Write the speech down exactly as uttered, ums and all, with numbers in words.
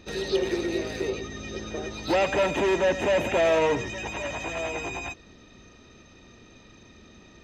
Welcome to the Tesco.